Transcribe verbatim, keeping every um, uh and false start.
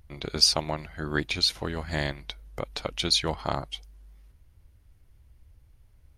is someone who reaches for your hand but touches your heart.